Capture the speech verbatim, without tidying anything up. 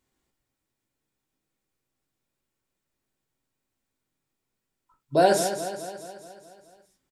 बस